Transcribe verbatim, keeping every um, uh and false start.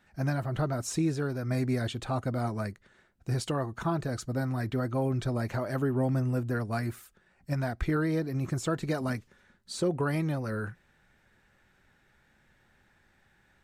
And then if I'm talking about Caesar, then maybe I should talk about like the historical context. But then like, do I go into like how every Roman lived their life in that period? And you can start to get like so granular.